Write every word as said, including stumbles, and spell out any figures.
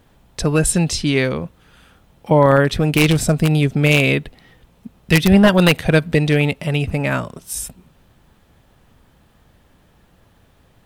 to listen to you or to engage with something you've made, they're doing that when they could have been doing anything else.